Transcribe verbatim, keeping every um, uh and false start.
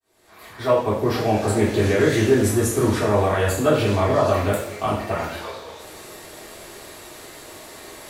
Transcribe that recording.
Жалпы көші-қон қызметкерлері жедел іздестіру шаралары аясында жиырма бір адамды анықтаған.